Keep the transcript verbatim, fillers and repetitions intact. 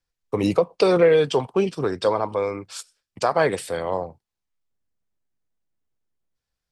그럼 이것들을 좀 포인트로 일정을 한번 짜봐야겠어요.